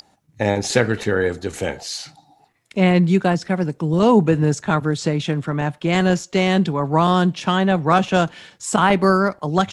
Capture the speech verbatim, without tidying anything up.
and Secretary of Defense. And you guys cover the globe in this conversation, from Afghanistan to Iran, China, Russia, cyber, election.